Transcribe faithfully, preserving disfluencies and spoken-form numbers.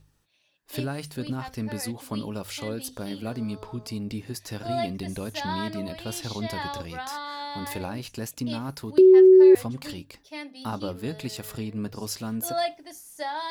Vielleicht wird nach dem Besuch von Olaf Scholz bei Wladimir Putin die Hysterie in den deutschen Medien etwas heruntergedreht und vielleicht lässt die NATO vom Krieg. Aber wirklicher Frieden mit Russland